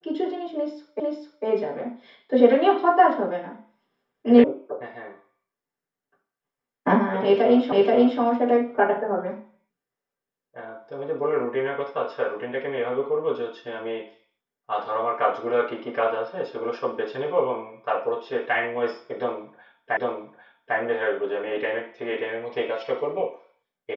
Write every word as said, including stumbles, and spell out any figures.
কিছু জিনিস miss miss হয়ে যাবে, তো সেটা নিয়ে হতাশ হবে না। হ্যাঁ হ্যাঁ, হ্যাঁ, এটা এই এটা এই সমস্যাটা একটু কাটাতে হবে। আহ, তুমি যে বললে রুটিনের কথা, আচ্ছা রুটিনটাকে আমি এভাবে করবো যে হচ্ছে আমি আহ, ধরো আমার কাজগুলো কি কি কাজ আছে সেগুলো সব বেছে নিব, এবং তারপর হচ্ছে টাইম ওয়াইজ একদম একদম টাইম রেখে রাখবো যে আমি এই টাইমের থেকে এই টাইমের মধ্যে এই কাজটা করব।